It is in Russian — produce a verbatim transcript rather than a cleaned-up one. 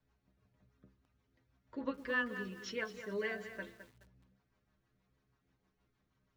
Кубок Англии, Челси, Лестер.